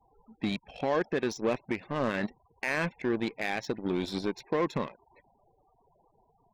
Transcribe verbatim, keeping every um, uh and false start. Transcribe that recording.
the part that is left behind after the acid loses its proton.